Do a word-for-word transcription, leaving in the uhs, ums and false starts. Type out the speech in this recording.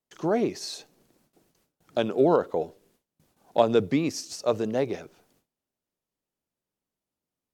Grace, an oracle on the beasts of the Negev.